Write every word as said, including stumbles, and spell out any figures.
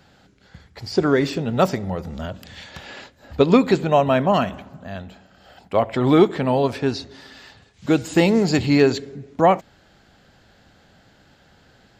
consideration and nothing more than that. But Luke has been on my mind, and Doctor Luke and all of his good things that he has brought